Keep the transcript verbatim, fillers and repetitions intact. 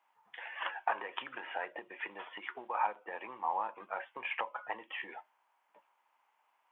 An der Giebelseite befindet sich oberhalb der Ringmauer im ersten Stock eine Tür.